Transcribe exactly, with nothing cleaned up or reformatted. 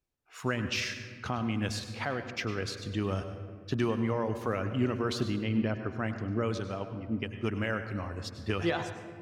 French communist caricaturist to do a to do a mural for a university named after Franklin Roosevelt when you can get a good American artist to do it. Yeah.